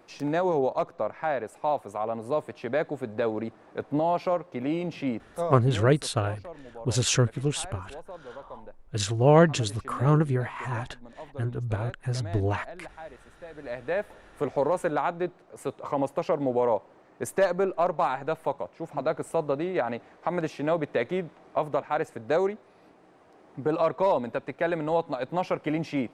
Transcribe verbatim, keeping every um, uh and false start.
الشناوي هو اكتر حارس حافظ على نظافه شباكه في الدوري، اتناشر كلين شيت. On his right side was a circular spot as large as the crown of your hat and about as black. حارس استقبل اهداف في الحراس اللي عدت خمستاشر مباراه، استقبل اربع اهداف فقط. شوف حضرتك الصده دي، يعني محمد الشناوي بالتاكيد افضل حارس في الدوري بالارقام. انت بتتكلم ان هو اتناشر كلين شيت.